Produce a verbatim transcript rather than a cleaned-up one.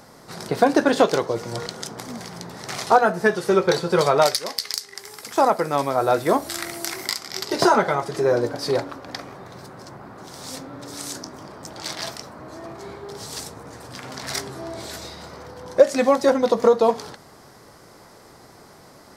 Και φαίνεται περισσότερο κόκκινο. Αν αντιθέτως θέλω περισσότερο γαλάζιο, το ξαναπερνάω με γαλάζιο και ξανά κάνω αυτή τη διαδικασία. Έτσι λοιπόν φτιάχνουμε το πρώτο